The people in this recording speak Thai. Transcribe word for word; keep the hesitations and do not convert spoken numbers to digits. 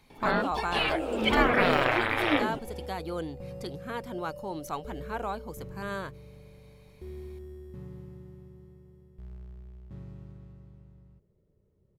ครั้งต่อไปตั้งแต่สิบเก้าพฤศจิกายนถึงห้าธันวาคมสองพันห้าร้อยหกสิบห้า